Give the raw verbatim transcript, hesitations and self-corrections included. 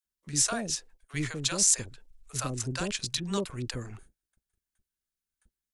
Besides, we have just said that the Duchess did not return.